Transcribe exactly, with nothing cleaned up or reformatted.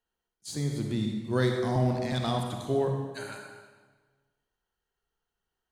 Seems to be great on and off the court.